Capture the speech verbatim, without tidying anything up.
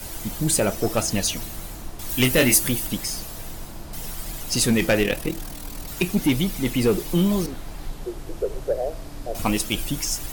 qui pousse à la procrastination. L'état d'esprit fixe. Si ce n'est pas déjà fait, écoutez vite l'épisode onze entre un esprit fixe